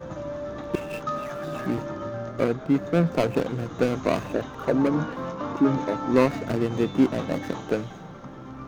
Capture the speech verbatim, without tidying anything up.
A different subject matter but have common theme of loss, identity and acceptance.